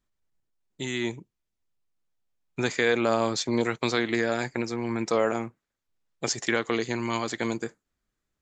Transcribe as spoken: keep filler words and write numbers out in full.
y dejé de lado así mis responsabilidades, que en ese momento era asistir al colegio nomás básicamente.